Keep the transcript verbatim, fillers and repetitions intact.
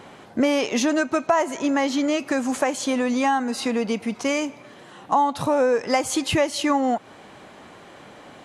Mais je ne peux pas imaginer que vous fassiez le lien, monsieur le député, entre la situation